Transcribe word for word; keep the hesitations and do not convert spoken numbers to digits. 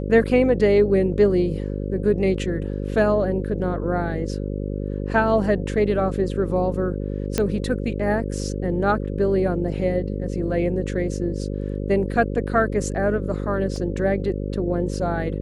There came a day when Billy, the good-natured, fell and could not rise. Hal had traded off his revolver, so he took the axe and knocked Billy on the head as he lay in the traces, then cut the carcass out of the harness and dragged it to one side.